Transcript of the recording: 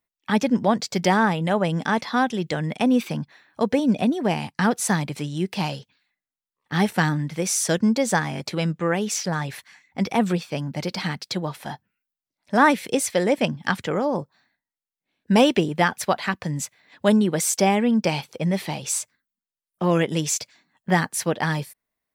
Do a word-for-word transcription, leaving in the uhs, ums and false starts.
I didn't want to die knowing I'd hardly done anything or been anywhere outside of the U K. I found this sudden desire to embrace life and everything that it had to offer. Life is for living, after all. Maybe that's what happens when you are staring death in the face. Or at least, that's what I